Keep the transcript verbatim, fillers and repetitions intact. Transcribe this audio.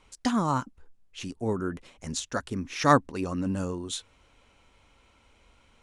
"Stop," she ordered, and struck him sharply on the nose.